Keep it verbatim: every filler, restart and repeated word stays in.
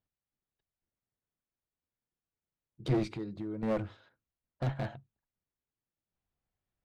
Que es que el Junior.